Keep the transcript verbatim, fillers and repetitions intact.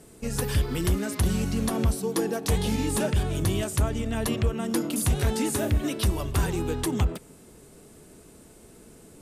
Milina speed mama so weda take it easy. Ini asali na lindo na nyuki msikatize. Nikiwa mbali we tuma